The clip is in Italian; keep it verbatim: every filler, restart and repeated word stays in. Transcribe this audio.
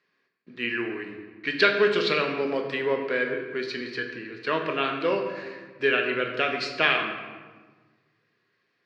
di lui, che già questo sarà un buon motivo per questa iniziativa. Stiamo parlando della libertà di stampa.